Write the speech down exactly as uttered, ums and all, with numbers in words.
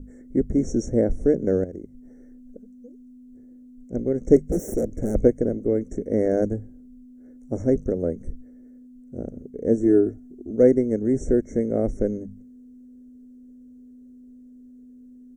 Your piece is half written already. I'm going to take this subtopic and I'm going to add a hyperlink. Uh, as you're writing and researching, often